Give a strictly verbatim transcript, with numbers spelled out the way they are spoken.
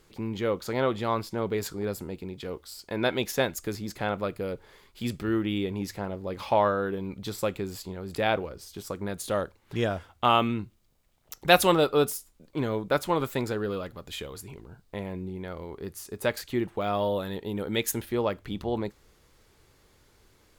making jokes. Like, I know Jon Snow basically doesn't make any jokes, and that makes sense because he's kind of like a he's broody and he's kind of like hard and just like his you know his dad was, just like Ned Stark. Yeah. Um, that's one of the that's you know that's one of the things I really like about the show is the humor, and you know it's it's executed well, and it, you know it makes them feel like people. Make